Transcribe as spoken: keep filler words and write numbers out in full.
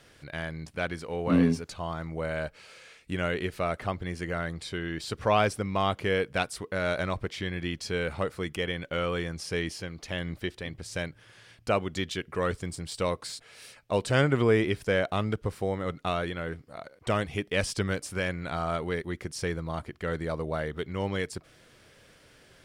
And that is always mm. a time where, you know, if uh, companies are going to surprise the market, that's uh, an opportunity to hopefully get in early and see some ten, fifteen percent double digit growth in some stocks. Alternatively, if they're underperforming, uh, you know, uh, don't hit estimates, then uh, we, we could see the market go the other way. But normally it's a